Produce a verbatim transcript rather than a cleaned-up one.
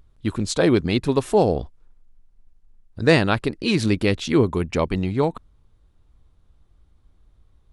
You can stay with me till the fall, and then I can easily get you a good job in New York.